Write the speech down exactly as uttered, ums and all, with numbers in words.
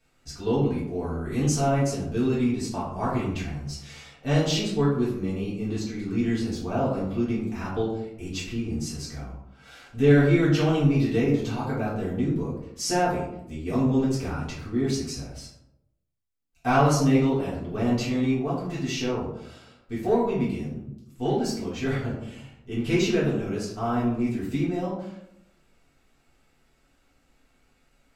globally for her insights and ability to spot marketing trends. And she's worked with many industry leaders as well, including Apple, H P, and Cisco. They're here joining me today to talk about their new book, Savvy, The Young Woman's Guide to Career Success. Alice Nagel and Luann Tierney, welcome to the show. Before we begin, full disclosure, in case you haven't noticed, I'm neither female